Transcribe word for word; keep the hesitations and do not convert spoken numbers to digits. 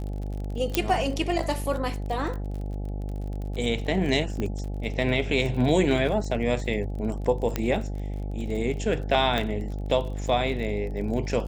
¿Y en qué, pa- en qué plataforma está? Eh, está en Netflix. Está en Netflix, es muy nueva, salió hace unos pocos días y de hecho está en el top cinco de, de muchos